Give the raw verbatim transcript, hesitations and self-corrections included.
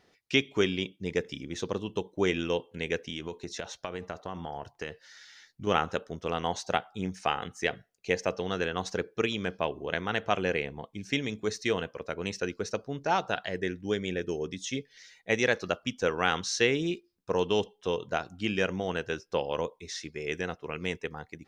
che quelli negativi, soprattutto quello negativo che ci ha spaventato a morte durante appunto la nostra infanzia, che è stata una delle nostre prime paure, ma ne parleremo. Il film in questione, protagonista di questa puntata, è del duemiladodici, è diretto da Peter Ramsey, prodotto da Guillermone del Toro, e si vede naturalmente, ma anche di